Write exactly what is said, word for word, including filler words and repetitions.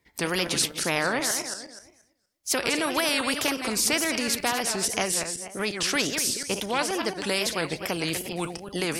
the religious prayers. So in a way, we can consider these palaces as retreats. It wasn't the place where the caliph would live